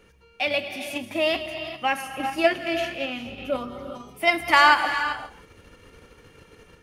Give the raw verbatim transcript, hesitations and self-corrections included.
Elektrizität, was hielt ich in so fünf Tagen.